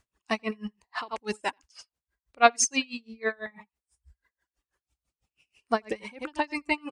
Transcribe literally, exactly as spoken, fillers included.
I can help with that. But obviously, you're like the hypnotizing thing